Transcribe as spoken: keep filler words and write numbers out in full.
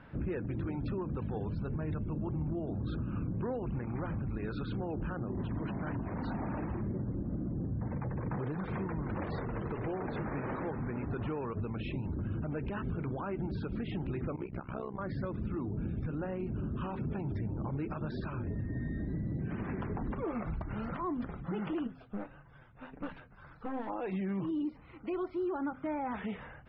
appeared between two of the boards that made up the wooden walls, broadening rapidly as a small panel was pushed backwards. Within a few moments, the boards had been caught beneath the jaw of the machine, and the gap had widened sufficiently for me to hurl myself through to lay, half fainting, on the other side. Come, quickly! But who are you? Please, they will see you are not there. I...